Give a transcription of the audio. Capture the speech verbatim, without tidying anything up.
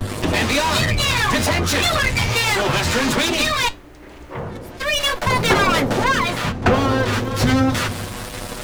And beyond! Detention! Sylvester's meeting! Three new Pokemon plus